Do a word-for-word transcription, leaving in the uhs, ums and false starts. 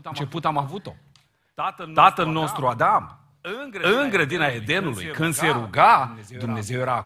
început am avut-o. Tatăl nostru Adam, în grădina Edenului, când se ruga, Dumnezeu era